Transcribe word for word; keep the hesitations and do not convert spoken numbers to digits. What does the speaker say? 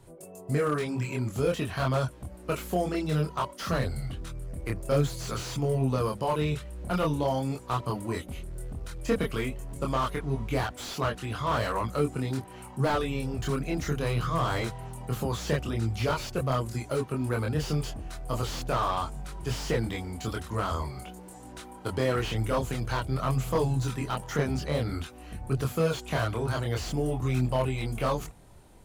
Mirroring the inverted hammer, but forming in an uptrend, it boasts a small lower body and a long upper wick. Typically, the market will gap slightly higher on opening, rallying to an intraday high before settling just above the open, reminiscent of a star descending to the ground. The bearish engulfing pattern unfolds at the uptrend's end, with the first candle having a small green body engulfed